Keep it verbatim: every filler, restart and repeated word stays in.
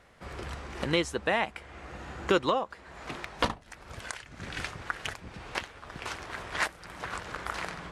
And there's the back. Good look.